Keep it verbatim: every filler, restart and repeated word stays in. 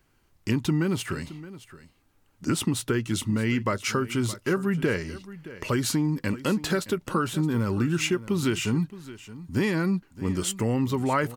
into ministry. This mistake is made by churches every day, placing an untested person in a leadership position. Then, when the storms of life